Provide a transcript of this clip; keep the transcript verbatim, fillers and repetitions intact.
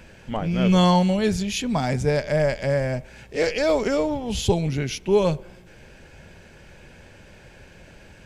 mais, né? Não, não existe mais. É, é, é, eu, eu sou um gestor